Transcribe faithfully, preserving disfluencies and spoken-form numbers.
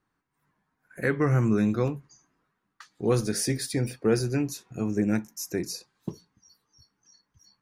Abraham Lincoln was the sixteenth President of the United States.